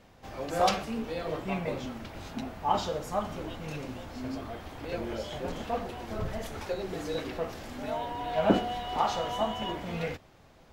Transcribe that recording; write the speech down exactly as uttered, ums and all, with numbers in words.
سنتي اتنين مللي عشرة سنتي واتنين مللي مية وخمسين. اتفضل اتفضل اسف اتكلم من زمان. اتفضل تمام عشرة سنتي واتنين مللي.